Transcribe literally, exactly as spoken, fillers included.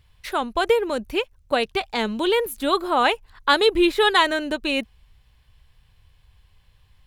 সম্পদের মধ্যে কয়েকটা অ্যাম্বুলেন্স যোগ হওয়ায় আমি ভীষণ আনন্দ পেয়েছি।